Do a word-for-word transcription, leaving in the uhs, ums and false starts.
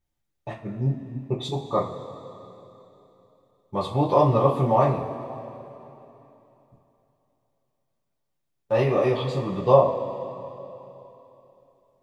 احنا بنكتب سكر. مظبوط، اه، من الرف المعين. ايوه ايوه، حسب البضاعة.